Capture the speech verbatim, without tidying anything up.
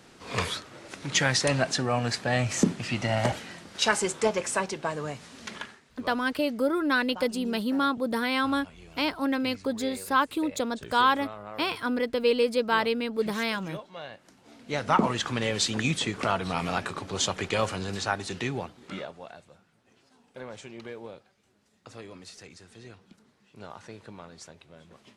You try saying that to Rola's face, if you dare. Chas is dead excited, by the way. तमाके Guru Nanak ji महिमा ॿुधायाम ऐं उन में कुछ साखियूं चमत्कार ऐं अमृत वेले जे बारे में ॿुधायाम. Yeah, that or he's coming here and seen you two crowding around me like a couple of soppy girlfriends and decided to do one. Yeah, whatever. Anyway, shouldn't you be at work? I thought you wanted me to take you to the physio. No, I think I can manage, thank you very much.